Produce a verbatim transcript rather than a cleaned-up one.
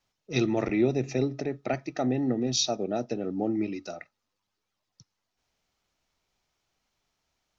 El morrió de feltre pràcticament només s'ha donat en el món militar.